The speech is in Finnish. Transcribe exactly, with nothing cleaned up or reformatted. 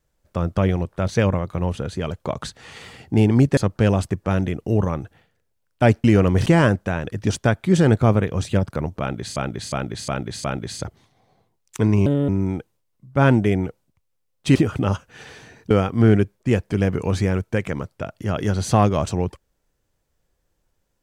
tai tajunnut tämä seuraava, joka nousee sijalle kaksi, niin miten se pelasti bändin uran tai miljoona kääntäen, että jos tämä kyseinen kaveri olisi jatkanut bändissä, bändissä, bändissä, bändissä, bändissä niin bändin miljoona myynyt tietty levy olisi jäänyt tekemättä, ja, ja se saaga olisi ollut